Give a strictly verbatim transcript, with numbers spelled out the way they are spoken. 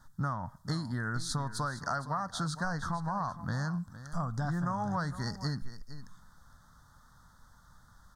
No, no, eight years. Eight so years. It's like, so I it's watched like, this guy watch come this guy up, come man. Up, man. Oh, definitely. You know, like, it... it, it